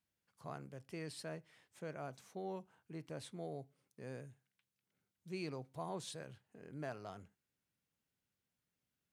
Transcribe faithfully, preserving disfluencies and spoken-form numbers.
kan bete sig för att få lite små eh, vilopauser mellan.